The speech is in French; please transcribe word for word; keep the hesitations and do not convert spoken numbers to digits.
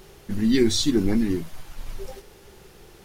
Publié aussi le même livre.